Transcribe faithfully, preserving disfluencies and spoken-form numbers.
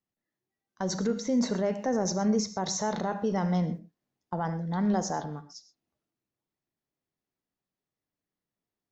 Els grups d'insurrectes es van dispersar ràpidament, abandonant les armes.